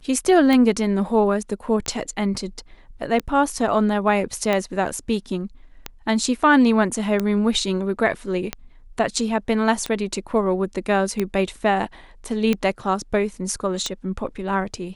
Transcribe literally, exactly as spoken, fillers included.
She still lingered in the hall as the quartet entered, but they passed her on their way upstairs without speaking, and she finally went to her room wishing, regretfully, that she had been less ready to quarrel with the girls who bade fair to lead their class both in scholarship and popularity.